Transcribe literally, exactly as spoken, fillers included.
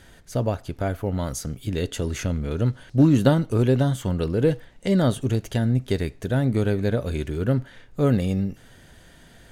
Sabahki performansım ile çalışamıyorum. Bu yüzden öğleden sonraları en az üretkenlik gerektiren görevlere ayırıyorum. Örneğin